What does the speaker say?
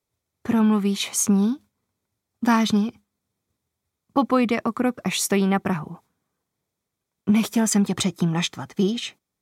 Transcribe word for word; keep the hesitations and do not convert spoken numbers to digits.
Promluvíš s ní? Vážně? Popojde o krok, až stojí na prahu. Nechtěl jsem tě předtím naštvat, víš?